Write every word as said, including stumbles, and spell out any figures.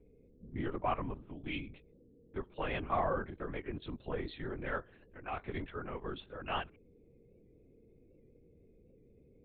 near the bottom of the league. They're playing hard. They're making some plays here and there. They're not getting turnovers. They're not